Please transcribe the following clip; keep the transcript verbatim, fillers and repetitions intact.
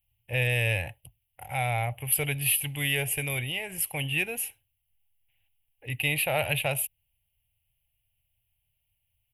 É, a professora distribuía cenourinhas escondidas e quem acha- achasse.